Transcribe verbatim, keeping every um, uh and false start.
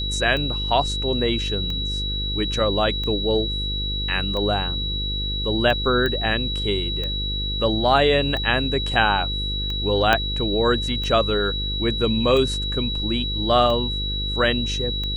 beasts and hostile nations, which are like the wolf and the lamb, the leopard and kid, the lion and the calf, will act towards each other with the most complete love, friendship,